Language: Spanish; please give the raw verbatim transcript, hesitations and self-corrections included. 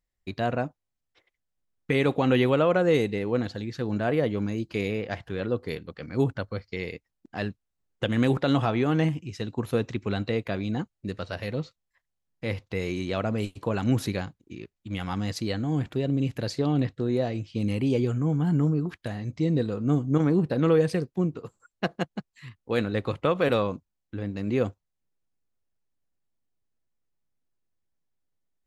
guitarra. Pero cuando llegó la hora de, de, bueno, de salir secundaria, yo me dediqué a estudiar lo que, lo que me gusta, pues que al, también me gustan los aviones, hice el curso de tripulante de cabina de pasajeros, este, y ahora me dedico a la música. Y, y mi mamá me decía, no, estudia administración, estudia ingeniería. Y yo, no, más, no me gusta, entiéndelo, no, no me gusta, no lo voy a hacer, punto. Bueno, le costó, pero lo entendió.